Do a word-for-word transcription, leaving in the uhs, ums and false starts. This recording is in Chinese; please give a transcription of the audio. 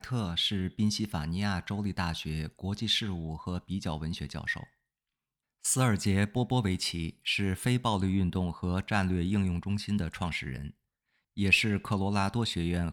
特是宾夕法尼亚州立大学国际事务和比较文学教授。斯尔杰·波波维奇是非暴力运动和战略应用中心的创始人，也是科罗拉多学院